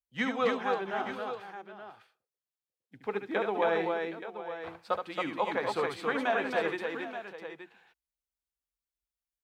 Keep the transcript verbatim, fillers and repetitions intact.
You will, you have, will enough. You will have enough. You put it the other way, way, the other way. It's up to you. Okay, so it's premeditated.